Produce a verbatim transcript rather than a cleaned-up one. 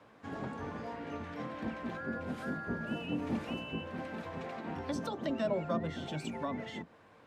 I still think that old rubbish is just rubbish.